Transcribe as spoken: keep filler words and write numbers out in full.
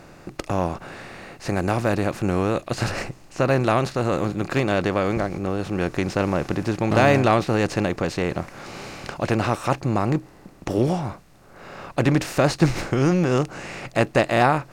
og tænker, nå, hvad er det her for noget? Og så, så er der en lounge, der hedder, nu griner jeg, det var jo ikke engang noget, som jeg griner særlig meget på det tidspunkt. Der er en lounge, der hedder, jeg tænder ikke på asiater. Og den har ret mange brugere. Og det er mit første møde med, at der er